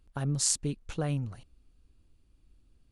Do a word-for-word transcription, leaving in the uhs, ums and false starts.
I must speak plainly.